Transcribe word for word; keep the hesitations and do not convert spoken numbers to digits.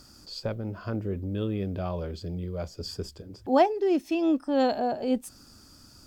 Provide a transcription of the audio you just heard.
seven hundred million dollars in U S assistance. When do you think uh, it's